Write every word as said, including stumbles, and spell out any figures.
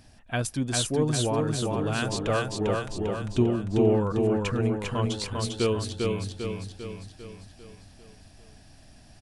As through the swirling waters of the last dark world, dual roar of returning consciousness fills, fills, fills, fills, fills.